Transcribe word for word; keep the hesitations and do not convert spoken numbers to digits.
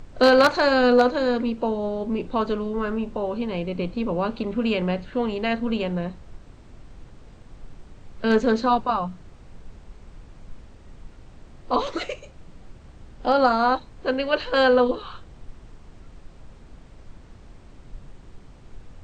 เออแล้วเธอแล้วเธอมีโปรมีพอจะรู้ไหมมีโปรที่ไหนเด็ดๆที่บอกว่ากินทุเรียนไหมช่วงนี้หน้าทุเรียนนะเออเธอชอบเปล่าอ๋อเออเหรอฉันนึกว่าเธอรู้